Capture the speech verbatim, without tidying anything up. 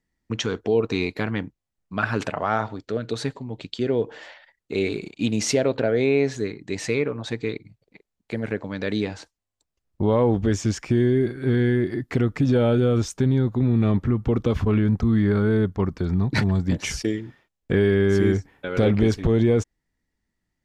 mucho deporte y dedicarme más al trabajo y todo. Entonces como que quiero eh, iniciar otra vez de, de cero, no sé qué, qué me recomendarías. Wow, pues es que eh, creo que ya, ya has tenido como un amplio portafolio en tu vida de deportes, ¿no? Como has dicho. Sí, sí, Eh, la Tal verdad que vez sí. podrías